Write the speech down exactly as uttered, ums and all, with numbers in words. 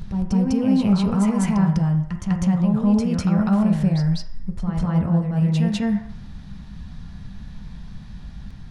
By doing, By doing as, you as you always have done, done attending wholly to your own affairs, replied, replied Old Mother Nature. Nature.